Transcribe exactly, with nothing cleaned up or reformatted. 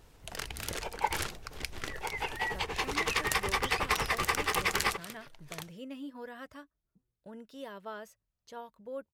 कक्षा में कुछ लोगों का आपस में चिल्लाना बंद ही नहीं हो रहा था। उनकी आवाज़ चॉकबोर्ड